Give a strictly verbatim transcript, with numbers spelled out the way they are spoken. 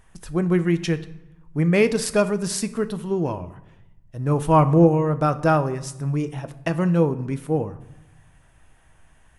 When we reach it, we may discover the secret of Luar, and know far more about Dalius than we have ever known before.